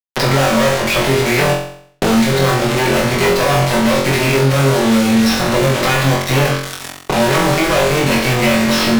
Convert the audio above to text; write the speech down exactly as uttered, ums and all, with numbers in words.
طلع مرتب شكل كبير، والفكرة المدينة اللي قبل كده طبعا تطبيقات كتير جدا والاسكندرية بتاعتها كتير، هو برضه في بقى فيه لكن يعني بس